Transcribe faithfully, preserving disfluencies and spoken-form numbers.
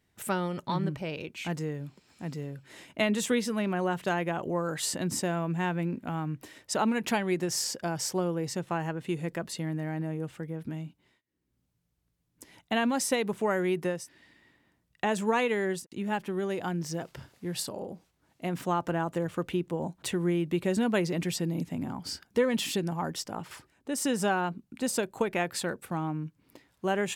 phone on mm-hmm. the page. I do. I do. And just recently, my left eye got worse, and so I'm having um, – so I'm going to try and read this uh, slowly, so if I have a few hiccups here and there, I know you'll forgive me. And I must say before I read this, as writers, you have to really unzip your soul and flop it out there for people to read because nobody's interested in anything else. They're interested in the hard stuff. This is uh, just a quick excerpt from Letters